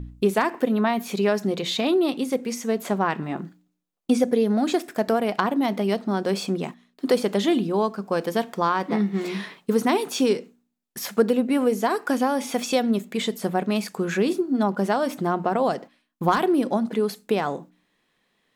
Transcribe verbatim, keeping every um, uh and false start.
Изаак принимает серьезные решения и записывается в армию. Из-за преимуществ, которые армия дает молодой семье. Ну, то есть это жилье какое-то, зарплата. Угу. И вы знаете, свободолюбивый Зак, казалось, совсем не впишется в армейскую жизнь, но оказалось наоборот. В армии он преуспел.